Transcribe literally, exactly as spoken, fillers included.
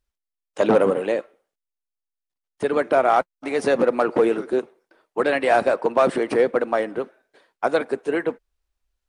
தலைவர் அவர்களே, திருவட்டார் ஆதிகேச பெருமாள் கோயிலுக்கு உடனடியாக கும்பாபிஷேகம் செய்யப்படுமா என்றும் அதற்கு திருட்டு